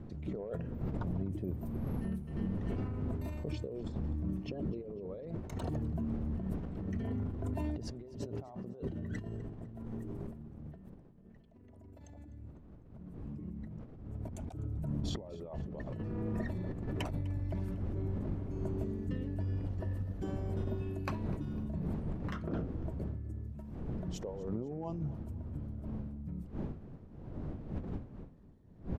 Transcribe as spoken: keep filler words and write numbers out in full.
secure it. I need to push those gently out of the way. Disengage the top of it. Slide it off the bottom. Install our new one.